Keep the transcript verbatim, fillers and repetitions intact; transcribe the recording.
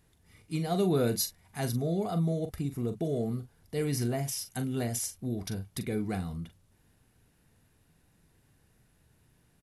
In other words, as more and more people are born, there is less and less water to go round.